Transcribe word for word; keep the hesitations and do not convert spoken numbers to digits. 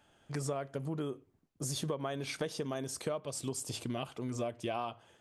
gesagt, da wurde sich über meine Schwäche meines Körpers lustig gemacht und gesagt, ja,